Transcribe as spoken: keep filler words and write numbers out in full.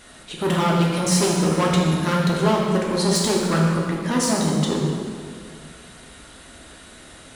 He could hardly conceive of wanting the kind of love that was a state one could be cozened into.